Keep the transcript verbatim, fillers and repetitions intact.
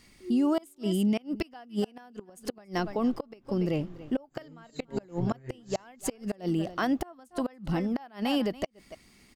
ಯುಎಸ್ಲಿ ನೆನಪಿಗಾಗಿ ಏನಾದ್ರೂ ವಸ್ತುಗಳನ್ನ ಕೊಂಡ್ಕೋಬೇಕು ಅಂದ್ರೆ ಲೋಕಲ್ ಮಾರ್ಕೆಟ್ಗಳು ಮತ್ತೆ ಯಾರ್ಡ್ ಸೇಲ್ಗಳಲ್ಲಿ ಅಂತ ವಸ್ತುಗಳ ಭಂಡಾರನೇ ಇರುತ್ತೆ.